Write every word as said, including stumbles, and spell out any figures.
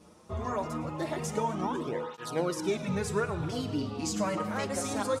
World, what the heck's going on here? There's no escaping this riddle. Maybe he's trying to fake us out.